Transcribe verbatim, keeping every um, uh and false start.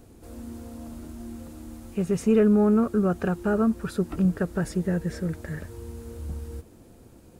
Es decir, el mono lo atrapaban por su incapacidad de soltar.